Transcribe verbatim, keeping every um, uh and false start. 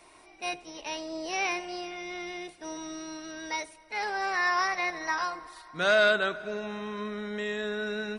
أيام ثم استوى على العرش ما لكم من